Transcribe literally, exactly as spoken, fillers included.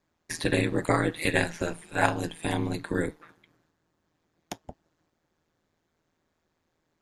Today regard it as a valid family group.